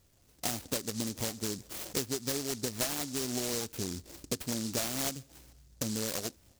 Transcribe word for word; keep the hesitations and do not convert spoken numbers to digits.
aspect of many cult groups is that they will divide your loyalty between God and their